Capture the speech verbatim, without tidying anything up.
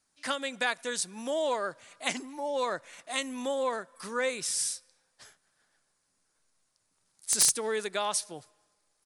coming back. There's more and more and more grace. It's the story of the gospel.